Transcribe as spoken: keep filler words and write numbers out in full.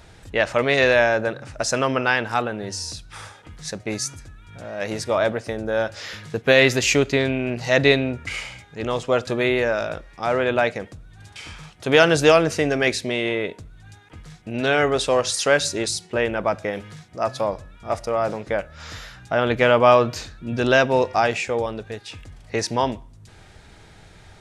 Yeah, for me, the, the, as a number nine, Haaland is he's a beast. Uh, he's got everything, the, the pace, the shooting, heading, he knows where to be. Uh, I really like him. To be honest, the only thing that makes me nervous or stressed is playing a bad game. That's all. After, I don't care. I only care about the level I show on the pitch. His mom.